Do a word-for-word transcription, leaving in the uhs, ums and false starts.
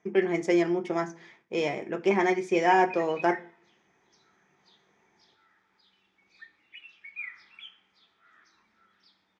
Siempre nos enseñan mucho más eh, lo que es análisis de datos, dat-